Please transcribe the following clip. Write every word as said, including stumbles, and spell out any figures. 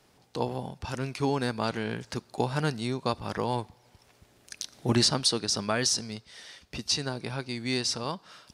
또 바른 교훈의 말을 듣고 하는 이유가 바로 우리 삶 속에서 말씀이 빛이 나게 하기 위해서